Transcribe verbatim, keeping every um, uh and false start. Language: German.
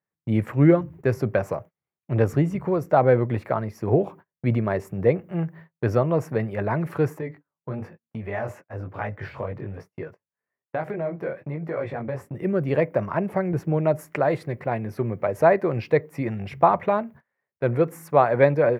Je früher, desto besser. Und das Risiko ist dabei wirklich gar nicht so hoch, wie die meisten denken, besonders wenn ihr langfristig und divers, also breit gestreut investiert. Dafür nehmt ihr, nehmt ihr euch am besten immer direkt am Anfang des Monats gleich eine kleine Summe beiseite und steckt sie in einen Sparplan. Dann wird es zwar eventuell